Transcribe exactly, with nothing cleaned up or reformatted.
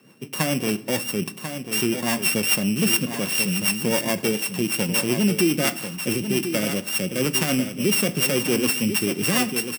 we kindly offered to answer some listener questions for our Bought Patreon. So we're going to do that as a big bad episode. By the time this episode you're listening to is out,